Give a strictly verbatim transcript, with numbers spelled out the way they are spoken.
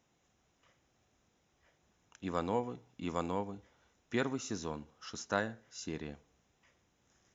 ивановы ивановы первый сезон шестая серия